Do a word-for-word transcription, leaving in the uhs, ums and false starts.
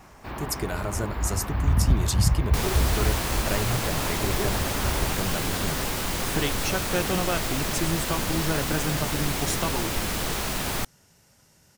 Tycky nahrazen zastupujícími říšskými protektory Reinhardem Friedrichem a Friedrichem Danilem. Frick však v této nové funkci zůstal pouze reprezentativní postavou.